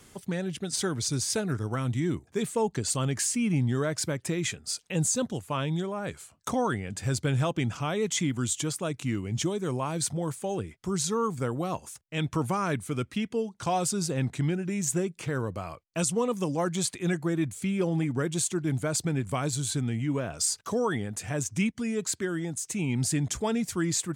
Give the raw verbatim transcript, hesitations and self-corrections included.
Wealth management services centered around you. They focus on exceeding your expectations and simplifying your life. Corient has been helping high achievers just like you enjoy their lives more fully, preserve their wealth, and provide for the people, causes, and communities they care about. As one of the largest integrated fee-only registered investment advisors in the U S, Corient has deeply experienced teams in twenty-three strategic